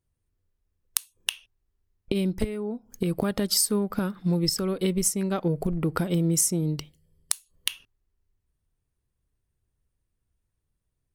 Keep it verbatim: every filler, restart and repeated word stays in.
Empeewo ekwata kisooka mu bisolo ebisinga okudduka emisinde.